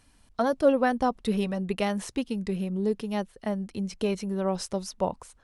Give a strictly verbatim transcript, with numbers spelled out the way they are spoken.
Anatoly went up to him and began speaking to him, looking at and indicating the Rostov's box.